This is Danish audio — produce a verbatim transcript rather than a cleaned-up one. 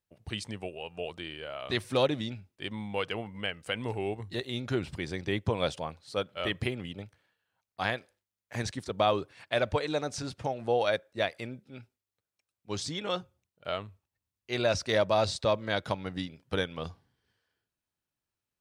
prisniveauer, hvor det er... Det er flotte vin. Det må, det må man fandme håbe. Ja, indkøbspris, ikke? Det er ikke på en restaurant, så ja. Det er pæn vin, ikke? Og han, han skifter bare ud. Er der på et eller andet tidspunkt, hvor at jeg enten må sige noget, ja. Eller skal jeg bare stoppe med at komme med vin på den måde?